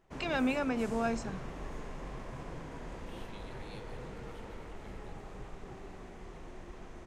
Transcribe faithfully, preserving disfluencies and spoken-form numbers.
Que mi amiga me llevó a esa.